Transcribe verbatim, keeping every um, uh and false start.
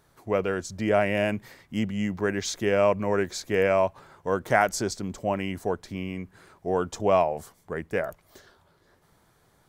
whether it's D I N, E B U British scale, Nordic scale, or C A T system twenty, fourteen, or twelve right there.